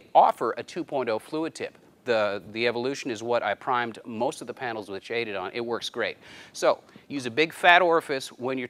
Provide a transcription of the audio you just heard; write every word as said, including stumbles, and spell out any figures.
offer a two point oh fluid tip. The, the Evolution is what I primed most of the panels with shaded on. It works great. So use a big fat orifice when you're